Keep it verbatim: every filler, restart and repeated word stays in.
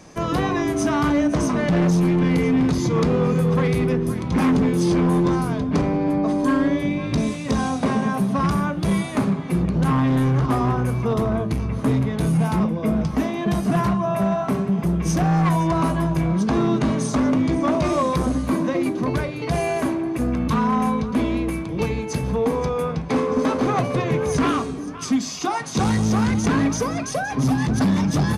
Shine, shine, shine, shine, shine, shine, shine, shine, shine.